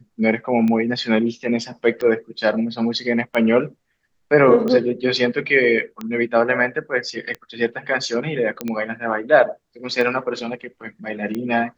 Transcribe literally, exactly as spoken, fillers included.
no eres como muy nacionalista en ese aspecto de escuchar esa música en español, pero o sea, Ujú. yo, yo siento que inevitablemente pues si- escucho ciertas canciones y le da como ganas de bailar. ¿Te consideras una persona que pues bailarina